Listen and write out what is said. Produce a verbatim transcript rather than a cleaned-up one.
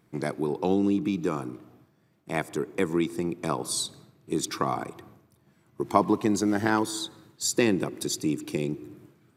That will only be done after everything else is tried. Republicans in the House, stand up to Steve King.